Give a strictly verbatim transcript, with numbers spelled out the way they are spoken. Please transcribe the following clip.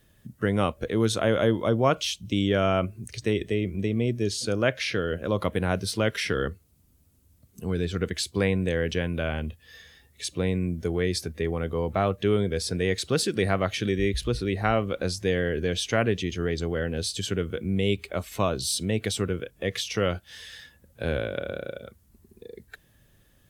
bring up. It was I I, I watched the because uh, they they they made this uh, lecture. Elokapina had this lecture where they sort of explained their agenda and explain the ways that they want to go about doing this, and they explicitly have actually they explicitly have as their their strategy to raise awareness to sort of make a fuzz, make a sort of extra uh,